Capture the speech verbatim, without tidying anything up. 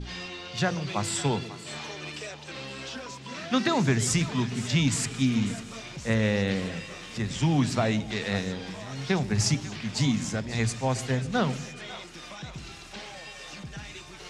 Já não passou? Não tem um versículo que diz que é, Jesus vai... É, não tem um versículo que diz? A minha resposta é não.